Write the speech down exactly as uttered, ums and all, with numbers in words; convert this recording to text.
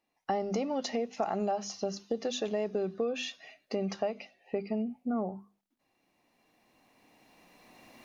Ein Demo-Tape veranlasste das britische Label Bush, den Track "Ficken No.